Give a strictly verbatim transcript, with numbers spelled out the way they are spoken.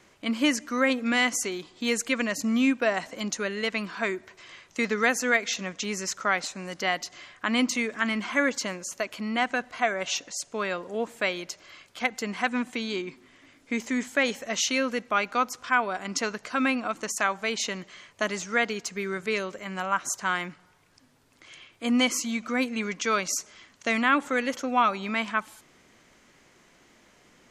In his great mercy, he has given us new birth into a living hope through the resurrection of Jesus Christ from the dead, and into an inheritance that can never perish, spoil, or fade, kept in heaven for you, who through faith are shielded by God's power until the coming of the salvation that is ready to be revealed in the last time. In this you greatly rejoice, though now for a little while you may have